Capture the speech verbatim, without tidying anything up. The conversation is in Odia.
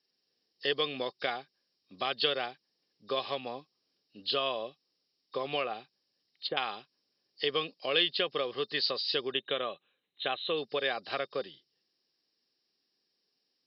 ଏବଂ ମକା, ବାଜରା, ଗହମ, ଯଅ, କମଳା, ଚା ଏବଂ ଅଳେଇଚ ପ୍ରଭୃତି ଶସ୍ୟଗୁଡ଼ିକର ଚାଷ ଉପରେ ଆଧାର କରି